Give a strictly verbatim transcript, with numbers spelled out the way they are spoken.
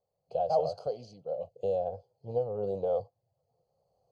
guys. That was crazy, bro. Yeah, you never really know.